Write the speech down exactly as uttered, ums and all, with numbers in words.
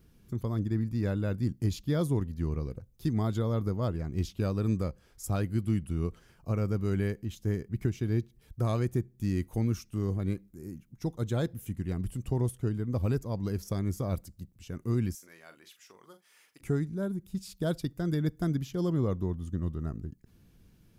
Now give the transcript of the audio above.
falan gidebildiği yerler değil. Eşkıya zor gidiyor oralara. Ki maceralar da var yani, eşkıyaların da saygı duyduğu, arada böyle işte bir köşede davet ettiği, konuştuğu, hani çok acayip bir figür yani. Bütün Toros köylerinde Halet abla efsanesi artık gitmiş yani, öylesine yerleşmiş orada. Köylüler de hiç gerçekten devletten de bir şey alamıyorlar doğru düzgün o dönemde.